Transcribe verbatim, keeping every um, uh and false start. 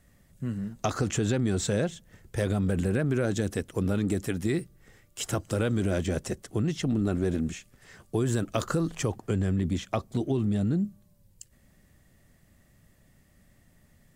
Hı hı. Akıl çözemiyorsa eğer peygamberlere müracaat et. Onların getirdiği kitaplara müracaat et. Onun için bunlar verilmiş. O yüzden akıl çok önemli bir iş. Aklı olmayanın